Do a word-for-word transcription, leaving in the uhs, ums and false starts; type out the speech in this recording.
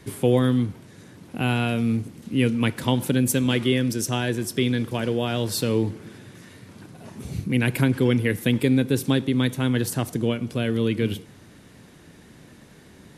Form, um, you know, my confidence in my game's as high as it's been in quite a while. So, I mean, I can't go in here thinking that this might be my time. I just have to go out and play a really good